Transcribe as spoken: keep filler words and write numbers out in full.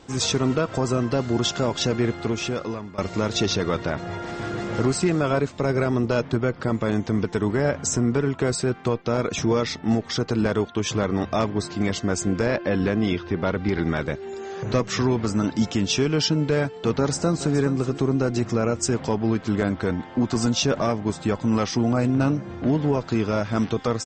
Shirinda Qozonda burishqa oqsha berib turuvchi lombardlar chechagota. Rossiya Mag'arif programmada tubak komponentini bitiruvga Sinbir ülkasi Totar, Shuvash, Muqsha tillari o'qituvchilarining avgust kengashmasida allani e'tibor berilmadi. Topshiruv bizning ikkinchi ulushunda Tatariston suverenligi turida deklaratsiya qabul etilgan kun o'ttizinchi avgust yaqinlashuvidan ul voqea ham Tatariston